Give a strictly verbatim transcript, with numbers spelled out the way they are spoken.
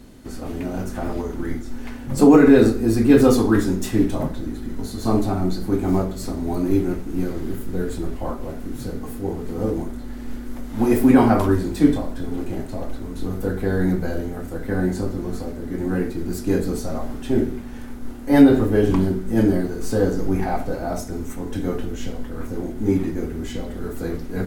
So, you know, that's kind of what it reads. So what it is, is it gives us a reason to talk to these people. So sometimes if we come up to someone, even if, you know, if there's in a park, like we've said before with the other ones, we, if we don't have a reason to talk to them, we can't talk to them. So if they're carrying a bedding or if they're carrying something that looks like they're getting ready to, this gives us that opportunity. And the provision in, in there that says that we have to ask them for to go to a shelter if they need to go to a shelter, if they if